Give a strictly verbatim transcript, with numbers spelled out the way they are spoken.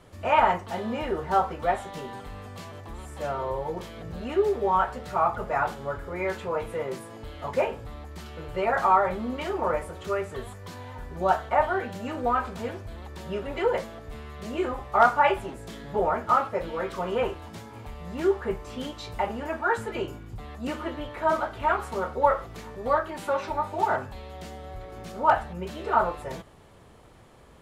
and a new healthy recipe. So you want to talk about your career choices. Okay, there are numerous of choices. Whatever you want to do, you can do it. You are a Pisces, born on February twenty-eighth. You could teach at a university. You could become a counselor or work in social reform. What Mickey Donaldson